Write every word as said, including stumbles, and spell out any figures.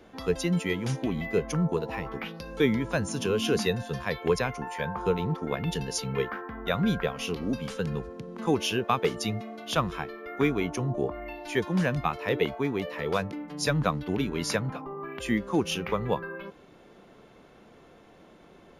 和坚决拥护一个中国的态度。对于范思哲涉嫌损害国家主权和领土完整的行为，杨幂表示无比愤怒，寇驰把北京、上海归为中国，却公然把台北归为台湾，香港独立为香港，去寇驰观望。